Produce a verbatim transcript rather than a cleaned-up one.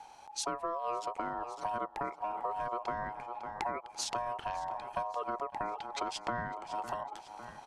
Several years ago, I had a partner who had a bird. The bird stayed hanged, and the other bird just buried the thought.